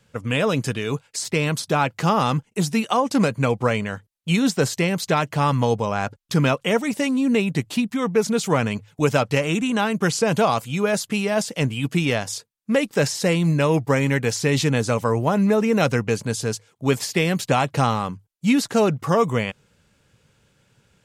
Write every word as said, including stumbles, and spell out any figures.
of mailing to do, Stamps dot com is the ultimate no-brainer. Use the Stamps dot com mobile app to mail everything you need to keep your business running with up to eighty-nine percent off U S P S and U P S. Make the same no-brainer decision as over one million other businesses with Stamps dot com. Use code PROGRAM.